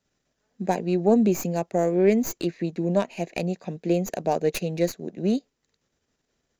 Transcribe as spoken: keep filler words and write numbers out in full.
but we won't be Singaporeans if we do not have any complaints about the changes would we